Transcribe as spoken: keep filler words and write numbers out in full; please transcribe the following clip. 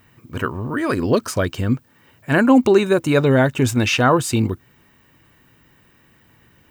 but it really looks like him, and I don't believe that the other actors in the shower scene were...